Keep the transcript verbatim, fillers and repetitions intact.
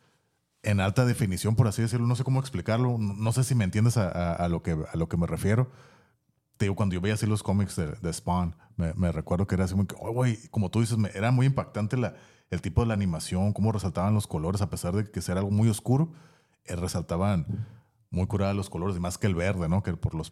en alta definición, por así decirlo. No sé cómo explicarlo. No, no sé si me entiendes a, a, a, lo que, a lo que me refiero. Te digo, cuando yo veía así los cómics de, de Spawn, me, me recuerdo que era así muy... Oh, güey, como tú dices, me, era muy impactante la, el tipo de la animación, cómo resaltaban los colores, a pesar de que sea algo muy oscuro, eh, resaltaban muy curados los colores, y más que el verde, ¿no? Que por los